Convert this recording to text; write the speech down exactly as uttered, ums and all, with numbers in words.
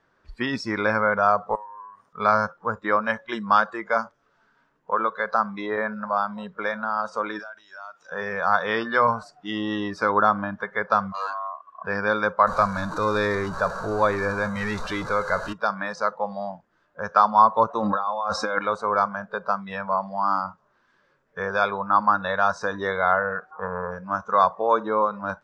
difíciles, ¿verdad? Por las cuestiones climáticas, por lo que también va mi plena solidaridad eh, a ellos, y seguramente que también desde el departamento de Itapúa y desde mi distrito de Capita Mesa, como estamos acostumbrados a hacerlo, seguramente también vamos a eh, de alguna manera hacer llegar eh, nuestro apoyo, nuestro